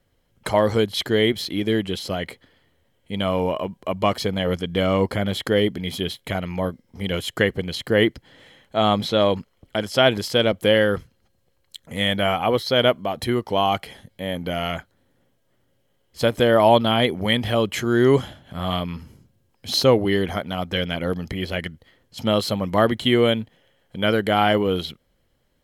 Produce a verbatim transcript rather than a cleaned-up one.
car hood scrapes either, just like, you know, a, a buck's in there with a dough kind of scrape, and he's just kind of more, you know, scraping the scrape. Um, so I decided to set up there, and uh, I was set up about two o'clock, and uh, sat there all night. Wind held true. Um, it's so weird hunting out there in that urban piece. I could smell someone barbecuing. Another guy was